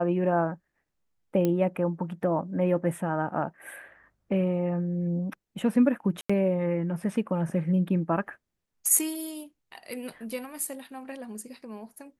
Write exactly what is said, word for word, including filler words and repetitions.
vibra te diría que un poquito medio pesada. Ah, em, yo siempre escuché, no sé si conoces Linkin Park. Sí, eh, no- yo no me sé los nombres de las músicas que me gustan,